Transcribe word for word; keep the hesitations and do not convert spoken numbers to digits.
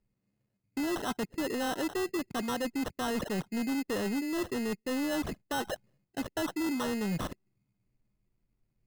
Most of the associated commodity prices leading to a weakness in materials stocks, especially miners.